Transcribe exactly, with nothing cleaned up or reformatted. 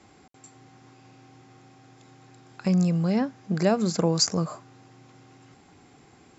аниме для взрослых